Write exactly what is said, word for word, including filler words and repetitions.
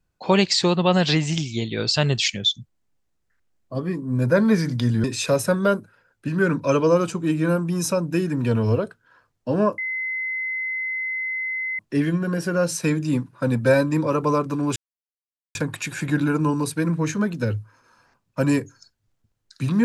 Koleksiyonu bana rezil geliyor. Sen ne düşünüyorsun? Abi neden rezil geliyor? Şahsen ben bilmiyorum, arabalarla çok ilgilenen bir insan değilim genel olarak. Ama evimde mesela sevdiğim, hani beğendiğim arabalardan oluşan küçük figürlerin olması benim hoşuma gider. Hani bilmiyorum.